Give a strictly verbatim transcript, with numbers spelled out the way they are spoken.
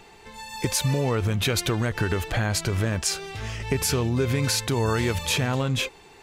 It's more than just a record of past events. It's a living story of challenge,